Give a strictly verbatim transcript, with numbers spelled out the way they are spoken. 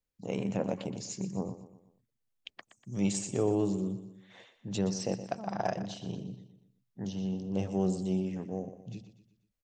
Daí entra naquele ciclo vicioso de ansiedade, de nervosismo, de